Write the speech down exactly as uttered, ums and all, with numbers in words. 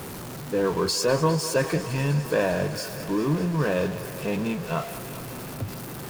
There were several second-hand bags, blue and red, hanging up.